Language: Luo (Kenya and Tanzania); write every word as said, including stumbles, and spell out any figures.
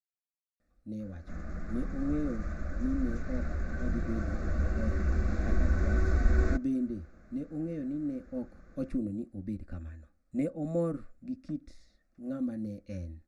Ne wacho ne ong'eyo ni ne ok odhibedo maber, bende ne ong'eyo ni ne ok ochuno ni obed kamano. Ne omor gi kit ng'ama ne en.